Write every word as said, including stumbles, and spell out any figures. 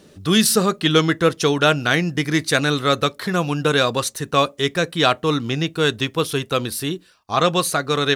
ଦୁଇଶହ କିଲୋମିଟର ଚଉଡ଼ା nine degree ଚ୍ୟାନେଲର ଦକ୍ଷିଣ ମୁଣ୍ଡରେ ଅବସ୍ଥିତ ଏକାକୀ ଆଟୋଲ୍ ମିନିକୟ ଦ୍ୱୀପ ସହିତ ମିଶି ଆରବ ସାଗରରେ